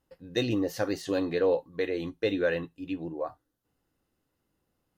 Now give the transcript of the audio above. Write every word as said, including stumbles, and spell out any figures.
Delhin ezarri zuen gero bere inperioaren hiriburua.